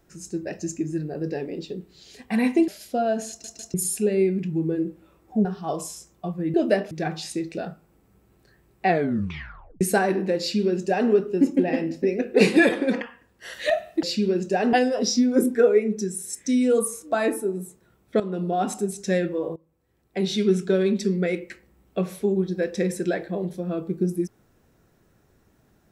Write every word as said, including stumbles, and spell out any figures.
that just gives it another dimension. And I think first enslaved woman who in the house of a of that Dutch settler and decided that she was done with this bland thing. She was done and that she was going to steal spices from the master's table, and she was going to make a food that tasted like home for her, because these